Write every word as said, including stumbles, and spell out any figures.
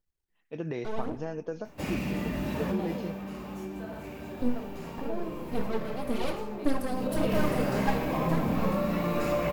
Người ta để thẳng ra, người ta rắc thịt cái thứ lên trên. Ừ. Hiểu rồi, như thế. Thường thường chúng ta thì